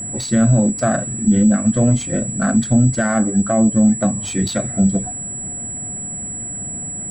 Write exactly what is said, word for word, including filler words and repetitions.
先后在绵阳中学、南充嘉陵高中等学校工作。